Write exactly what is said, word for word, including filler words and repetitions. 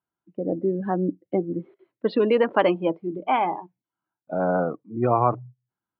Du har en personlig erfarenhet hur det är. Uh, jag har